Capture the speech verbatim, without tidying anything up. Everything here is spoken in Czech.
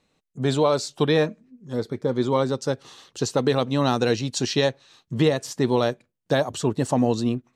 vizuál studie, respektive vizualizace přestavby hlavního nádraží, což je věc, ty vole, to je absolutně famózní.